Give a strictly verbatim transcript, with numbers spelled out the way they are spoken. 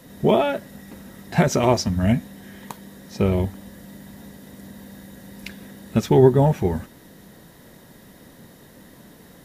What? That's awesome, right? So that's what we're going for.